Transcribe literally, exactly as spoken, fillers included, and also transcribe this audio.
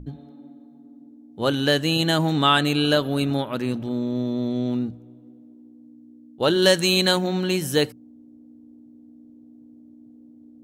والذين هم عن اللغو معرضون والذين هم للزكاة